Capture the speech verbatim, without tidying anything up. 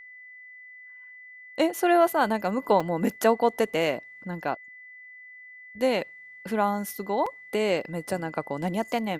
え、それはさ、なんか向こうもめっちゃ怒ってて、なんか、で、フランス語でめっちゃなんかこう、何やってんねん